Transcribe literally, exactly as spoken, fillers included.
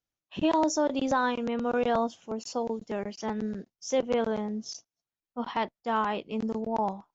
He also designed memorials for soldiers and civilians who had died in the war.